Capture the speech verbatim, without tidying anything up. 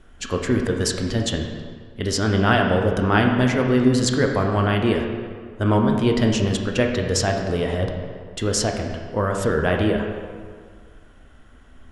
Truth of this contention. It is undeniable that the mind measurably loses grip on one idea, the moment the attention is projected decidedly ahead to a second or a third idea.